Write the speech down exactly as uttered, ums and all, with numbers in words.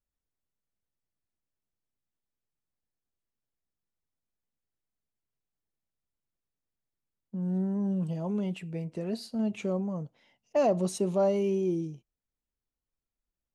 Hum, realmente bem interessante, ó, mano. É, você vai.